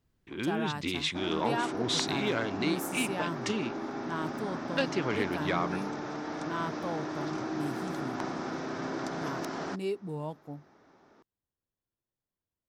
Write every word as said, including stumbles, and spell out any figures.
Use des yeux enfoncés, un nez épaté. Interrogez le diable.